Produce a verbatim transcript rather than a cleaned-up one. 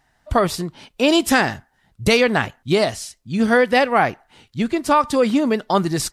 person anytime, day or night. Yes, you heard that right. You can talk to a human on the Discover